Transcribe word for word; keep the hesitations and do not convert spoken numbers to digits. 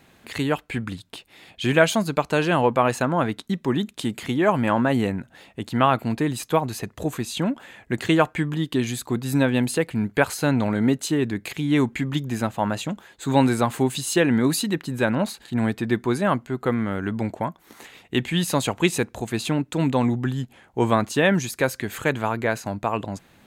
Crieur public. J'ai eu la chance de partager un repas récemment avec Hippolyte qui est crieur mais en Mayenne et qui m'a raconté l'histoire de cette profession. Le crieur public est jusqu'au dix-neuvième siècle une personne dont le métier est de crier au public des informations, souvent des infos officielles mais aussi des petites annonces qui l'ont été déposées un peu comme Le Bon Coin. Et puis sans surprise cette profession tombe dans l'oubli au vingtième jusqu'à ce que Fred Vargas en parle dans